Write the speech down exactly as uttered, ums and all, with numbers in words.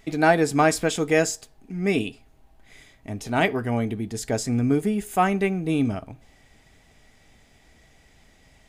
Tonight is my special guest, me. And tonight we're going to be discussing the movie Finding Nemo.